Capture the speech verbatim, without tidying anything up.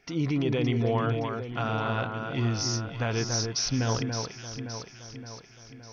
eating it anymore uh, is that it's smelly.